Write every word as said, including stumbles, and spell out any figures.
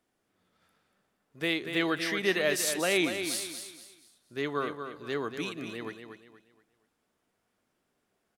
They, they, they were treated as slaves. They were, they were beaten. They were